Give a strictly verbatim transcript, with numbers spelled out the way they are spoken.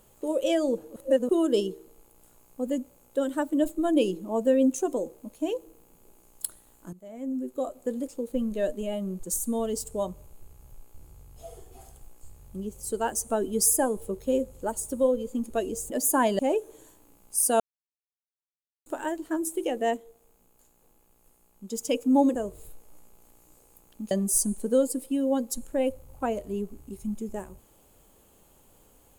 who are ill, they're poorly, or they don't have enough money, or they're in trouble, okay? And then we've got the little finger at the end, the smallest one. And you, so that's about yourself, okay? Last of all, you think about yourself. Silent, okay? So put our hands together and just take a moment. And some, for those of you who want to pray quietly, you can do that.